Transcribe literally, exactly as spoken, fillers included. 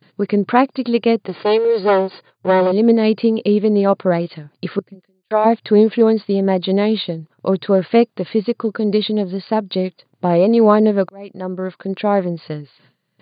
We can practically get the same results while eliminating even the operator, if we can contrive to influence the imagination or to affect the physical condition of the subject by any one of a great number of contrivances.